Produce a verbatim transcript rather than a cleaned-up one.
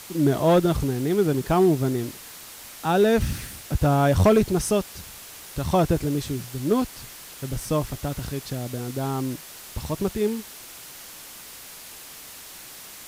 מאוד אנחנו נהנים מזה מכמה מובנים. א', אתה יכול להתנסות, אתה יכול לתת למישהו הזדמנות, ובסוף אתה תחליט שהבן אדם פחות מתאים.